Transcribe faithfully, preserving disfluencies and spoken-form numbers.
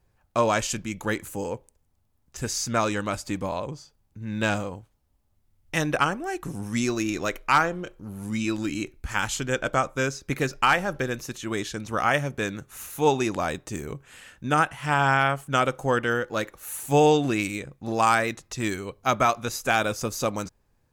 oh, I should be grateful to smell your musty balls. No. And I'm like really, like I'm really passionate about this because I have been in situations where I have been fully lied to. Not half, not a quarter, like fully lied to about the status of someone's.